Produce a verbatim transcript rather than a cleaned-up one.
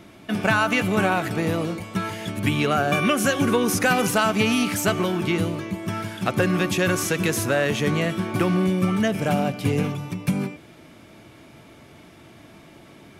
Právě v horách byl, v bílé mlze u dvou skal v závějích zabloudil a ten večer se ke své ženě domů nevrátil.